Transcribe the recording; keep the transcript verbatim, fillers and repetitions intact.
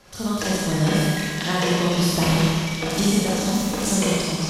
trente-quatre neuf, Radio Campus Paris, dix-sept heures trente, cinq heures trente.